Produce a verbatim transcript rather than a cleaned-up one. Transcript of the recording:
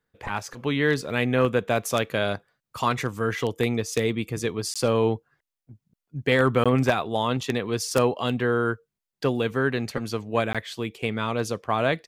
past couple years. And I know that that's like a controversial thing to say because it was so bare bones at launch and it was so under delivered in terms of what actually came out as a product.